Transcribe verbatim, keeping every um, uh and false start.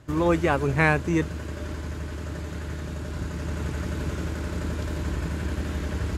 lôi già bằng hà tiệt